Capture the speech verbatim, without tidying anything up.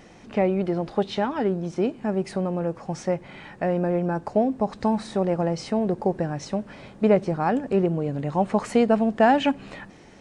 qui a eu des entretiens à l'Élysée avec son homologue français Emmanuel Macron portant sur les relations de coopération bilatérale et les moyens de les renforcer davantage.